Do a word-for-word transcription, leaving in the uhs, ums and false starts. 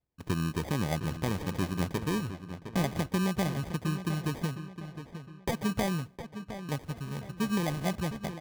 La communication ne remplace pas la stratégie d'entreprise. Ah, certainement pas, la stratégie de communication accompagne la stratégie d'entreprise, mais la remplace pas.